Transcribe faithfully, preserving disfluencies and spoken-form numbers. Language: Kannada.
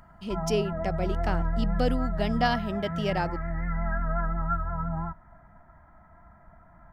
ಹೆಜ್ಜೆ ಇಟ್ಟ ಬಳಿಕ ಇಬ್ಬರೂ ಗಂಡ ಹೆಂಡತಿಯರಾಗುತ್ತಾರೆ.